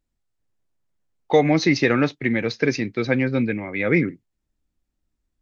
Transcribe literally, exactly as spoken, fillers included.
¿Cómo se hicieron los primeros trescientos años donde no había Biblia?